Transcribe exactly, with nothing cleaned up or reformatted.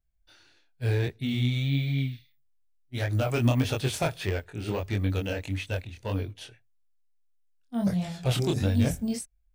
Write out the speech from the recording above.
I jak nawet mamy satysfakcję, jak złapiemy go na jakimś, na jakiejś pomyłce. O tak, nie. Paskudne, nie? nie?